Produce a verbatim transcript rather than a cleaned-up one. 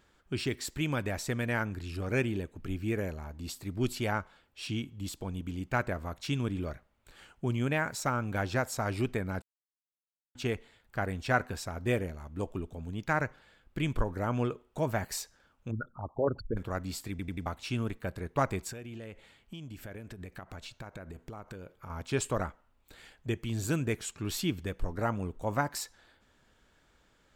Își exprimă de asemenea îngrijorările cu privire la distribuția și disponibilitatea vaccinurilor. Uniunea s-a angajat să ajute națiunile care încearcă să adere la blocul comunitar prin programul COVAX, un acord pentru a distribui vaccinuri către toate țările, indiferent de capacitatea de plată a acestora. Depinzând exclusiv de programul COVAX,